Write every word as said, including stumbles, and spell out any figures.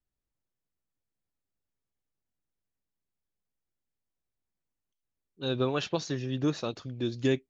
Euh, bah, moi, je pense que les jeux vidéo, c'est un truc de ce gars